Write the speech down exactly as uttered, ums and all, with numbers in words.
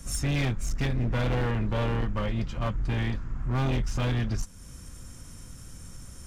see it's getting better and better by each update. Really excited to see